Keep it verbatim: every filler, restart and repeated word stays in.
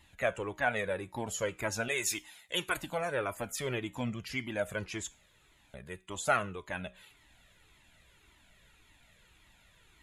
Il mercato locale era ricorso ai casalesi e in particolare alla fazione riconducibile a Francesco, detto Sandokan,